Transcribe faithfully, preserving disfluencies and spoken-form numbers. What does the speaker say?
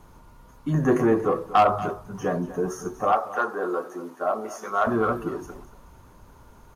Il decreto Ad Gentes tratta dell'attività missionaria della Chiesa.